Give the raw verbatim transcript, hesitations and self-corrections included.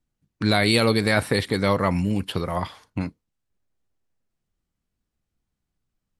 La I A lo que te hace es que te ahorra mucho trabajo. Mm.